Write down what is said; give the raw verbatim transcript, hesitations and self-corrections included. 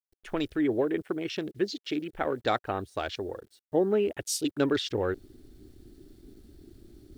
twenty-three award information, visit j d power dot com slash awards. Only at Sleep Number stores.